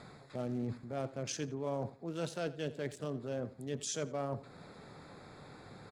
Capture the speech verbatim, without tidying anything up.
pani Beata Szydło. Uzasadniać, jak sądzę, nie trzeba.